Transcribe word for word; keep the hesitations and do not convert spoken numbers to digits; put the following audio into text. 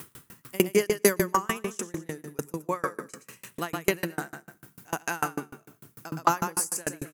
and get their minds renewed with the Word, like getting a, a, um, a Bible study